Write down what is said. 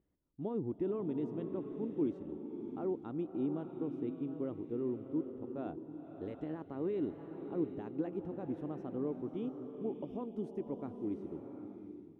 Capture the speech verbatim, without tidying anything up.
মই হোটেলৰ মেনেজমেণ্টক ফোন কৰিছিলোঁ আৰু আমি এইমাত্ৰ চেক ইন কৰা হোটেলৰ ৰুমটোত থকা লেতেৰা টাৱেল আৰু দাগ লাগি থকা বিচনা চাদৰৰ প্ৰতি মোৰ অসন্তুষ্টি প্ৰকাশ কৰিছিলোঁ।